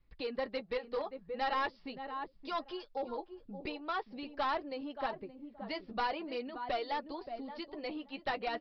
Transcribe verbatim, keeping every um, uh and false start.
ਕੇਂਦਰ ਦੇ ਬਿੱਲ ਤੋਂ ਨਾਰਾਜ਼ ਸੀ ਕਿਉਂਕਿ ਉਹ ਬੀਮਾ ਸਵੀਕਾਰ ਨਹੀਂ ਕਰਦੇ, ਜਿਸ ਬਾਰੇ ਮੈਨੂੰ ਪਹਿਲਾਂ ਤੋਂ ਸੂਚਿਤ ਨਹੀਂ ਕੀਤਾ ਗਿਆ